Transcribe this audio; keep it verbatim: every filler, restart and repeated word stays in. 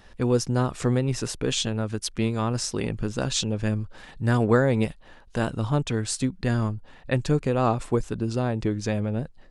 It was not from any suspicion of its being honestly in possession of him, now wearing it, that the hunter stooped down, and took it off with the design to examine it.